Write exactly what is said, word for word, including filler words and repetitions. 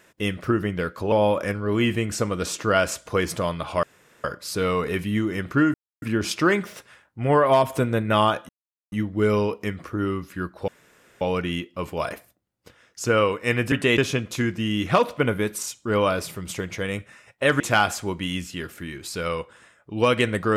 improving their cholesterol and relieving some of the stress placed on the heart. So if you improve your strength, more often than not, you will improve your quality of life. So in addition to the health benefits realized from strength training, every task will be easier for you. So lug in the